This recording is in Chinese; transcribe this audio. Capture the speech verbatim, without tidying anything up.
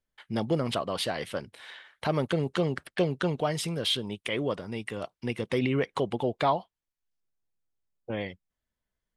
能不能找到下一份。他们更更更更关心的是你给我的那个那个 daily rate 够不够高。对